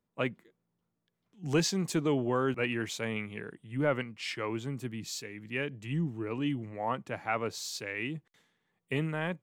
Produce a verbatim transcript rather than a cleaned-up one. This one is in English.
like, listen to the word that you're saying here. You haven't chosen to be saved yet. Do you really want to have a say in that?